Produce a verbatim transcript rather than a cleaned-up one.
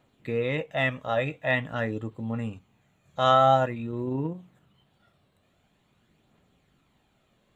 K M I N I Rukmini. Are you